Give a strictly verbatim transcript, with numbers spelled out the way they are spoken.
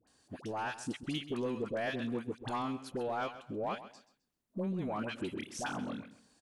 Blast the feet below the bed and with the tongue swell out what? Only one of the weak salmon.